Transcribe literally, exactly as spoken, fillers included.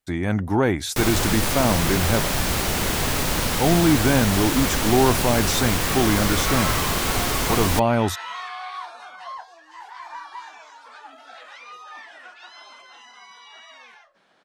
and grace that is to be found in heaven. Only then will each glorified saint fully understand what a vile